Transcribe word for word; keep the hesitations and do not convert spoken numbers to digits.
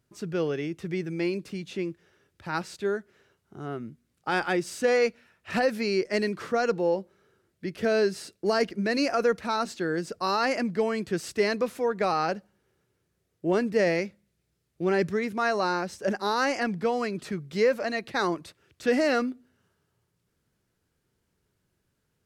responsibility to be the main teaching pastor. Um, I, I say heavy and incredible because, like many other pastors, I am going to stand before God one day when I breathe my last, and I am going to give an account to Him